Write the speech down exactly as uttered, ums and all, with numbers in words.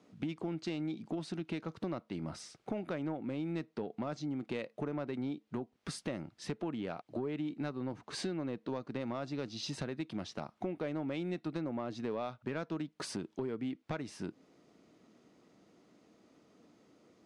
ビーコンチェーンに移行する計画となっています。今回のメインネットマージに向け、これまでにロップステン、セポリア、ゴエリなどの複数のネットワークでマージが実施されてきました。今回のメインネットでのマージでは、ベラトリックスおよびパリス、